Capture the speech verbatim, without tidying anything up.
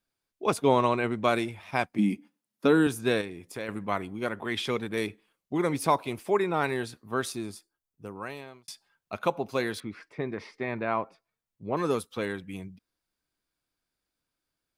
What's going on, everybody? Happy Thursday to everybody. We got a great show today. We're going to be talking 49ers versus the Rams. A couple players who tend to stand out. One of those players being